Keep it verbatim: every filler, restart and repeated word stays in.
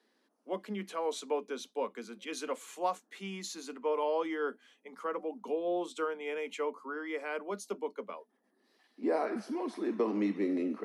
What can you tell us about this book? Is it is it a fluff piece? Is it about all your incredible goals during the N H L career you had? What's the book about? Yeah, it's mostly about me being incredible.